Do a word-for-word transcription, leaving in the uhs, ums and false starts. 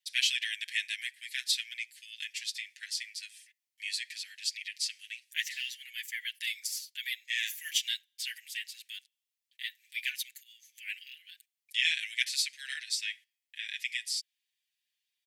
Especially during the pandemic, we got so many cool, interesting pressings of music because artists needed some money. I think that was one of my favorite things. I mean, yeah. fortunate circumstances, but it, we got some cool vinyl out of it. Yeah, and we got to support artists. Like, I think it's